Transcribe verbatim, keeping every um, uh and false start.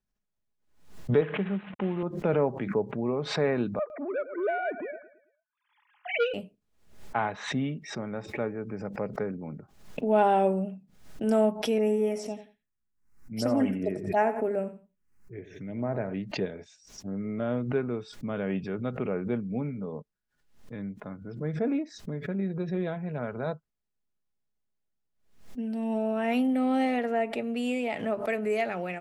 ¿Ves que eso es puro trópico, puro selva? Sí. Así son las playas de esa parte del mundo. Wow. No, qué belleza. Eso es No, un y es, espectáculo. es una maravilla, es una de las maravillas naturales del mundo. Entonces, muy feliz, muy feliz de ese viaje, la verdad. No, ay, no, de verdad, qué envidia. No, pero envidia la buena.